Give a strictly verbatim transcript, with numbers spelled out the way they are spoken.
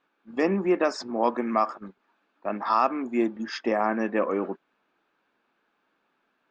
Wenn wir das morgen machen, dann haben wir die Sterne der Europäischen